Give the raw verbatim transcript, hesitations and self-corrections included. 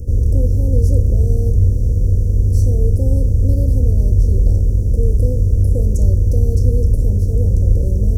กูแค่รู้สึกว่าเขาก็ไม่ได้ทำอะไรผิดอ่ะกูก็ควรจะแก้ที่ความคาดหวังของตัวเองมาก